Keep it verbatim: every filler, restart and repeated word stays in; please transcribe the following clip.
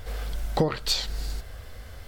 Kort.